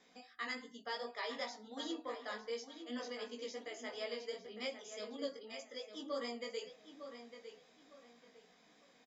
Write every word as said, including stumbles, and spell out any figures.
han anticipado caídas muy importantes en los beneficios empresariales del primer y segundo trimestre y por ende de